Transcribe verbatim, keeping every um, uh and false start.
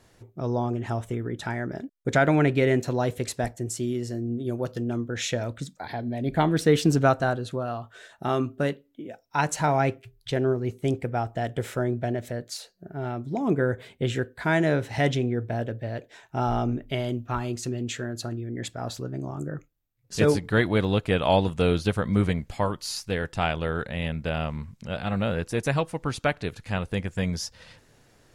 a long and healthy retirement, which I don't want to get into life expectancies and, you know, what the numbers show, because I have many conversations about that as well. Um, but that's how I generally think about that. Deferring benefits uh, longer is you're kind of hedging your bet a bit um, and buying some insurance on you and your spouse living longer. So, it's a great way to look at all of those different moving parts there, Tyler. And um, I don't know, it's it's a helpful perspective to kind of think of things